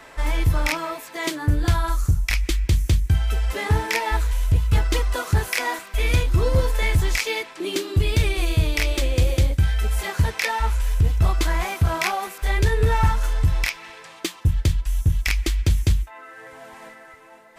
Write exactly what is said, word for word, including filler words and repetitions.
Even hoofd en een lach. Ik ben weg, ik heb je toch gezegd. Ik hoef deze shit niet meer. Ik zeg gedag met opgeheven hoofd en een lach.